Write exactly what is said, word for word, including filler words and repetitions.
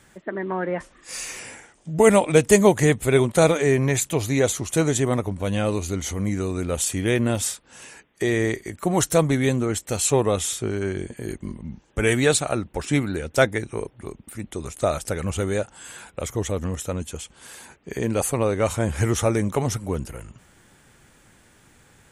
esa memoria. Bueno, le tengo que preguntar, en estos días ustedes llevan acompañados del sonido de las sirenas, eh, ¿cómo están viviendo estas horas eh, eh, previas al posible ataque? Todo, todo, en fin, todo está, hasta que no se vea, las cosas no están hechas. En la zona de Gaza, en Jerusalén, ¿cómo se encuentran?